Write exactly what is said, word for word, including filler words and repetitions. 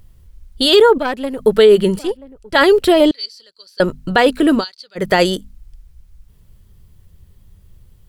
ఏరో బార్లను ఉపయోగించి time trial రేసుల కోసం బైకులు మార్చబడతాయి.